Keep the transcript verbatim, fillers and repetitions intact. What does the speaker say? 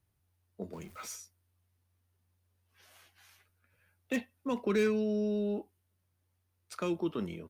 思います。で、まあこれを使うことによっ